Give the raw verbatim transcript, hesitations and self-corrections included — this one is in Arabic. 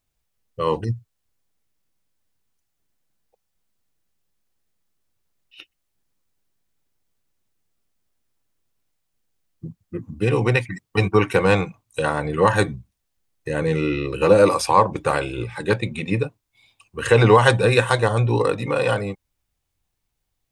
اه. بيني وبينك اليومين دول كمان يعني الواحد، يعني الغلاء الاسعار بتاع الحاجات الجديده بيخلي الواحد اي حاجه عنده قديمه يعني